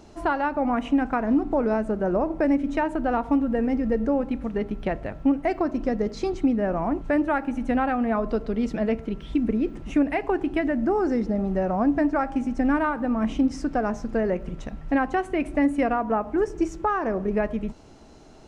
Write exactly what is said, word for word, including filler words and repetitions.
Să aleagă o mașină care nu poluează deloc, beneficiază de la Fondul de Mediu de două tipuri de etichete. Un ecotichet de cinci mii de roni pentru achiziționarea unui autoturism electric hibrid și un ecotichet de douăzeci de mii de roni pentru achiziționarea de mașini o sută la sută electrice. În această extensie Rabla Plus dispare obligativitatea